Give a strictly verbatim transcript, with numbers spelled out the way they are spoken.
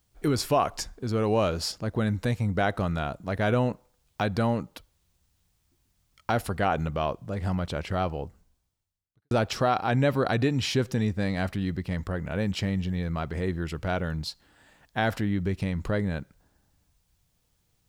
it was fucked is what it was. Like when thinking back on that, like I don't, I don't, I've forgotten about like how much I traveled. I try, I never, I didn't shift anything after you became pregnant. I didn't change any of my behaviors or patterns after you became pregnant.